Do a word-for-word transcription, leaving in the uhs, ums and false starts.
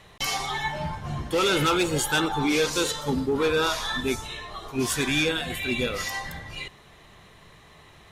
Todas las naves están cubiertas con bóveda de crucería estrellada.